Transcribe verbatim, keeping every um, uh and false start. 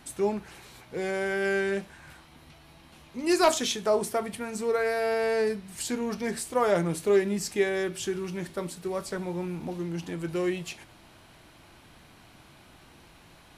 stun. Yy, nie zawsze się da ustawić menzurę przy różnych strojach. No, stroje niskie przy różnych tam sytuacjach mogą, mogą już nie wydoić.